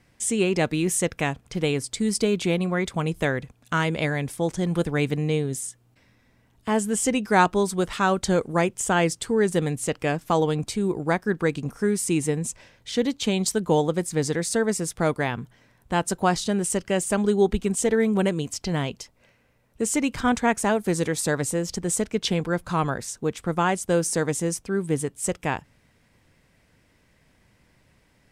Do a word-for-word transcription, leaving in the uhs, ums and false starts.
C A W Sitka. Today is Tuesday, January twenty-third. I'm Erin Fulton with Raven News. As the city grapples with how to right-size tourism in Sitka following two record-breaking cruise seasons, should it change the goal of its visitor services program? That's a question the Sitka Assembly will be considering when it meets tonight. The city contracts out visitor services to the Sitka Chamber of Commerce, which provides those services through Visit Sitka.